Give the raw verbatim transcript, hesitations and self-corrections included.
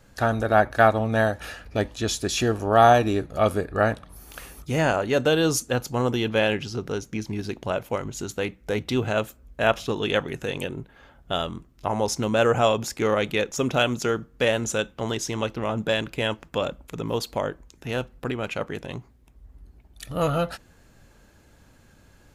time that I got on there, like just the sheer variety of, of it, right? Yeah, yeah, that is that's one of the advantages of those, these music platforms is they they do have absolutely everything, and um, almost no matter how obscure I get, sometimes there are bands that only seem like they're on Bandcamp, but for the most part, they have pretty much everything. Uh huh.